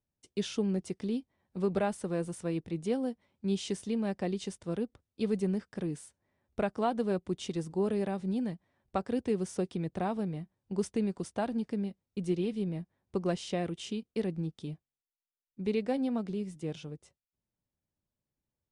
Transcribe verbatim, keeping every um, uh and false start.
и шумно текли, выбрасывая за свои пределы неисчислимое количество рыб и водяных крыс, прокладывая путь через горы и равнины, покрытые высокими травами, густыми кустарниками и деревьями, поглощая ручьи и родники. Берега не могли их сдерживать.